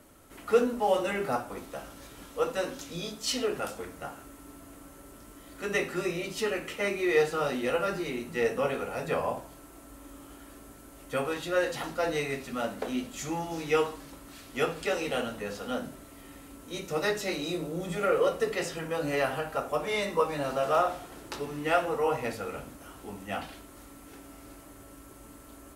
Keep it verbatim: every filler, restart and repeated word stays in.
근본을 갖고 있다. 어떤 이치를 갖고 있다. 근데 그 이치를 캐기 위해서 여러 가지 이제 노력을 하죠. 저번 시간에 잠깐 얘기했지만 이 주역, 역경이라는 데서는 이 도대체 이 우주를 어떻게 설명해야 할까 고민 고민하다가 음량으로 해석을 합니다. 음량.